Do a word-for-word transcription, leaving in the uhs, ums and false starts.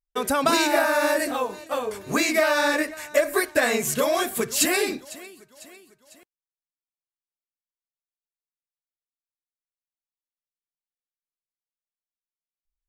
I'm talking about. We got it, oh, oh. We got it, everything's going for cheap.